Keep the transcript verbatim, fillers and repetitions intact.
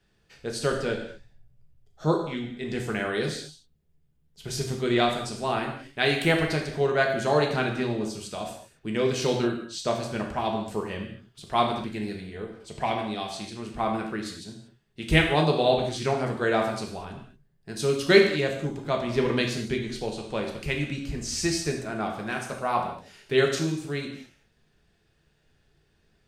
that start to hurt you in different areas, specifically the offensive line. Now you can't protect a quarterback who's already kind of dealing with some stuff. We know the shoulder stuff has been a problem for him. It was a problem at the beginning of the year. It was a problem in the offseason. It was a problem in the preseason. You can't run the ball because you don't have a great offensive line. And so it's great that you have Cooper Kupp and he's able to make some big explosive plays, but can you be consistent enough? And that's the problem. They are two and three